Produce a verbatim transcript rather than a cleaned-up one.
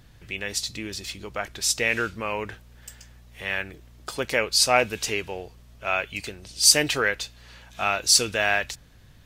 It'd be nice to do is if you go back to standard mode and click outside the table, uh, you can center it uh, so that